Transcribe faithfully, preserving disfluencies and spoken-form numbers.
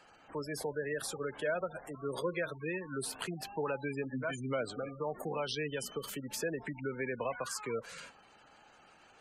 Poser son derrière sur le cadre et de regarder le sprint pour la deuxième place, même d'encourager Jasper Philipsen et puis de lever les bras parce que